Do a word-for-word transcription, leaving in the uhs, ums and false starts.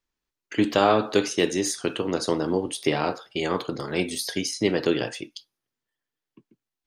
Plus tard, Doxiadis retourne à son amour du théâtre et entre dans l'industrie cinématographique.